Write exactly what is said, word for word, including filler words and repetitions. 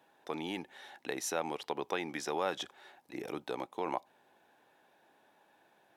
الوطنيين ليس مرتبطين بزواج ليرد ماكرون